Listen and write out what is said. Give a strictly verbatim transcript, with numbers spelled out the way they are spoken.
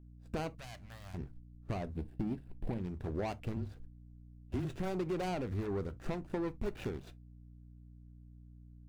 "Stop that man!" cried the thief, pointing to Watkins. "He's trying to get out of here with a trunk full of pictures."